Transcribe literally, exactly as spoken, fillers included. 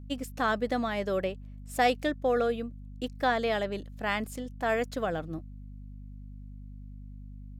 League സ്ഥാപിതമായതോടെ cycle പോളോയും ഇക്കാലയളവിൽ ഫ്രാൻസിൽ തഴച്ചുവളർന്നു.